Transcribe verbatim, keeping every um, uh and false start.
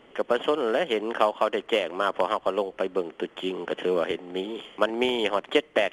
ก็ประสนและเห็นเขาเขาได้แจ้งมาพอเฮาก็ลงไปเบิ่งตัวจริงก็ถือว่าเห็นมีมันมีฮอด เจ็ดแปด